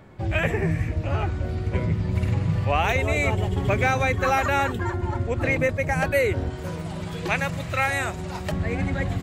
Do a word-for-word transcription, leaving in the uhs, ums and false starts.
Wah, ini pegawai teladan Putri B P K A D. Mana putranya?